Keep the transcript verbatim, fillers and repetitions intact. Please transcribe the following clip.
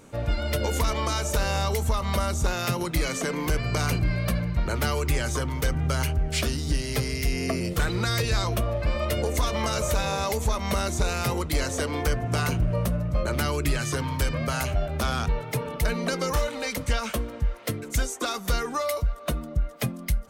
Ufamasa, ufamasa, odi asembeba. Nana odi asembeba. Shiye. Nana yaw. Ufamasa, ufamasa, odi asembeba. Nana odi asembeba. Ah. And the Veronica, Sister Vero.